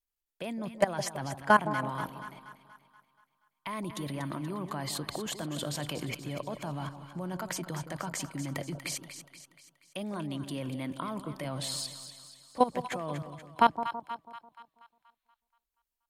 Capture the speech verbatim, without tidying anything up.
Pennut pelastavat karnevaalin. Äänikirjan on julkaissut kustannusosakeyhtiö Otava vuonna kaksituhattakaksikymmentäyksi. Englanninkielinen alkuteos Paw Patrol Pop.